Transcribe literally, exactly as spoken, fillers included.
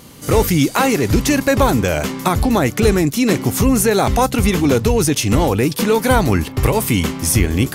Profi ai reduceri pe bandă. Acum ai clementine cu frunze la patru virgulă douăzeci și nouă lei kilogramul. Profi, zilnic